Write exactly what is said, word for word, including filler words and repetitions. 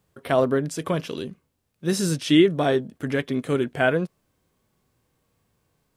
calibrated sequentially. This is achieved by projecting coded patterns